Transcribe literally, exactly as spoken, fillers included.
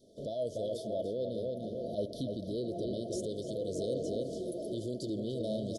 Lá o Jorge Baroni, a equipe dele também que esteve aqui presente, e junto de mim, né,